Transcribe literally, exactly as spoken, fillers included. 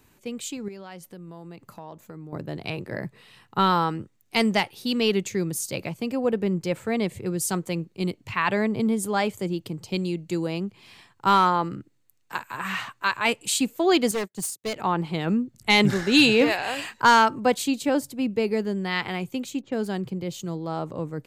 I think she realized the moment called for more than anger, um, and that he made a true mistake. I think it would have been different if it was something in pattern in his life that he continued doing. Um, I, I, I she fully deserved to spit on him and leave, yeah. uh, but she chose to be bigger than that, and I think she chose unconditional love over